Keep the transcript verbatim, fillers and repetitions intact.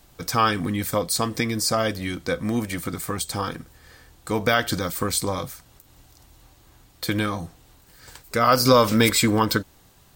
a time when you felt something inside you that moved you for the first time. Go back to that first love. To know. God's love makes you want to